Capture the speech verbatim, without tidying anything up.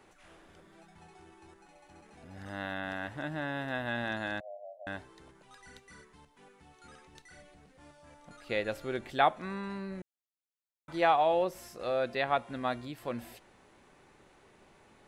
Okay, das würde klappen. Magier aus. Äh, der hat eine Magie von